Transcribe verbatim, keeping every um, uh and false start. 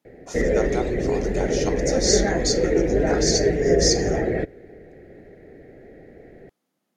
Bydd ar ganfod y gair siomtus sydd yn y ddinas ef sydd.